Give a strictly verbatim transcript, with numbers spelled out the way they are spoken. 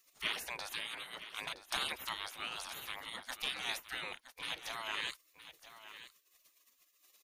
fashion designer, and a dancer as well as a singer. Sting has been not direct.